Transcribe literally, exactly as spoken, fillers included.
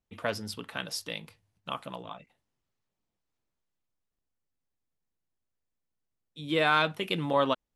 presence would kind of stink. Not gonna lie. Yeah, I'm thinking more like